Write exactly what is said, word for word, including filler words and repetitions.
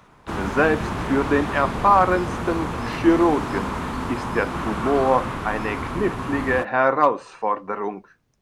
Selbst für den erfahrensten Chirurgen ist der Tumor eine knifflige Herausforderung.